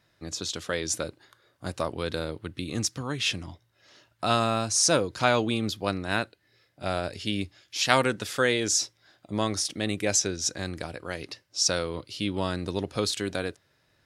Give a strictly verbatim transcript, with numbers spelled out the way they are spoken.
It's just a phrase that I thought would uh, would be inspirational. Uh, so Kyle Weems won that. Uh, he shouted the phrase amongst many guesses and got it right. So he won the little poster that it